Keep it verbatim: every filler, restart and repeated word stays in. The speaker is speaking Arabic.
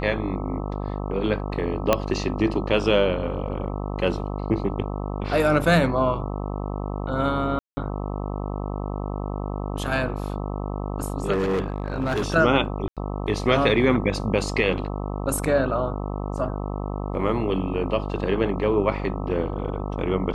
كام يقول لك ضغط شدته كذا كذا. ايوه انا فاهم اه. آه، مش عارف. بس بس آه، انا حاسسها. اسمها اسمها اه تقريبا بس باسكال. باسكال اه. صح. تمام، والضغط تقريبا الجوي واحد آه، تقريبا